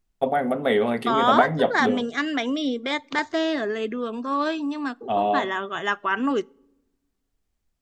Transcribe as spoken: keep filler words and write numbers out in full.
Không ăn bánh mì luôn hay kiểu người ta Có, bán tức dọc là đường? mình ăn bánh mì be- pate ở lề đường thôi, nhưng mà cũng không phải Ờ, là gọi là quán nổi